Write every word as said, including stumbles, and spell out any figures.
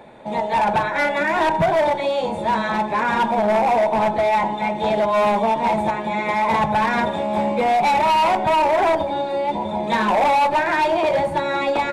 Nyangabana perisa kamu dan kilo kesanya bang